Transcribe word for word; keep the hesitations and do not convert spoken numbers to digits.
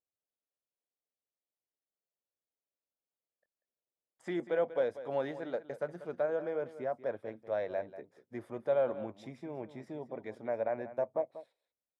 Sí, pero pues, como dices, la estás disfrutando de la universidad, perfecto, adelante. Disfrútala muchísimo, muchísimo, porque es una gran etapa